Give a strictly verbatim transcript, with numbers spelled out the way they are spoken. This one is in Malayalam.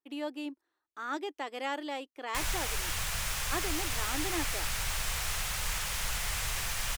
വീഡിയോ ഗെയിം ആകെ തകരാറിലായി ക്രാഷ് ആകുന്നു. അതെന്നെ ഭ്രാന്തനാക്കാ.